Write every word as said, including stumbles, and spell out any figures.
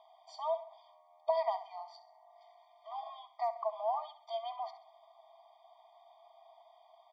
son para Dios. Nunca como hoy tenemos